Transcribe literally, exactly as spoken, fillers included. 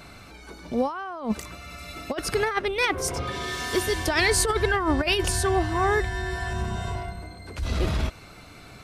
Whoa. What's gonna happen next? Is the dinosaur gonna rage so hard?